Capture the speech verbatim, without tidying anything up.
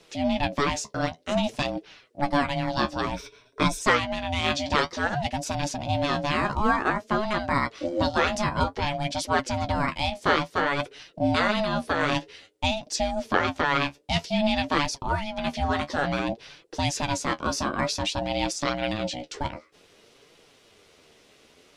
Do you need advice on anything regarding your love life? Uh, Simon at Angie dot com. You can send us an email there, or our phone number. The lines are open. We just walked in the door. eight five five, nine oh five, eight two five five. If you need advice, or even if you want to comment, please hit us up. Also, our social media, Simon and Angie, Twitter.